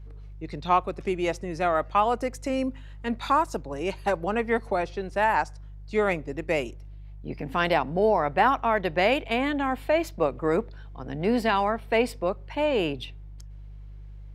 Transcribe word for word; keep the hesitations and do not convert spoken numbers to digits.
You can talk with the P B S NewsHour politics team and possibly have one of your questions asked during the debate. You can find out more about our debate and our Facebook group on the NewsHour Facebook page.